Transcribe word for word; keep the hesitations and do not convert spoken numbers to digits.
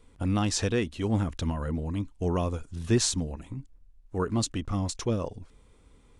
A nice headache you'll have tomorrow morning, or rather this morning, for it must be past twelve.